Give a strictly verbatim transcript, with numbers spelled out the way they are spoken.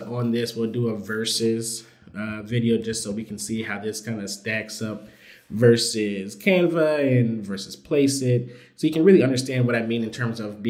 On this, we'll do a versus uh, video just so we can see how this kind of stacks up versus Canva and versus Placeit. So you can really understand what I mean in terms of being